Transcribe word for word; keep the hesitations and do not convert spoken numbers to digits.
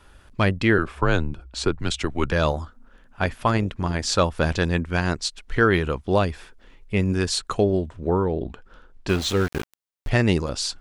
"My dear friend," said Mister Waddell, "I find myself at an advanced period of life, in this cold world, deserted, penniless,